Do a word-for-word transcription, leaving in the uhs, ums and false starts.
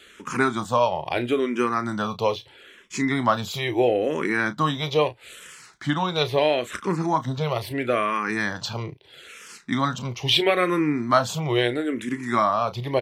가려져서 안전운전 하는데도 더 신경이 많이 쓰이고, 예, 또 이게 저, 비로 인해서 사건, 사고가 굉장히 많습니다. 예, 참, 이걸 좀 조심하라는 말씀 외에는 좀 드리기가, 드릴 말